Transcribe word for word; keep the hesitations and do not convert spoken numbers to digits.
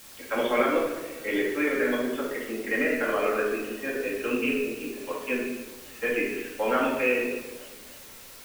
Estamos hablando, el estudio que tenemos hecho es que se incrementa el valor de su intuición entre un diez y un quince por ciento. Es decir, pongamos que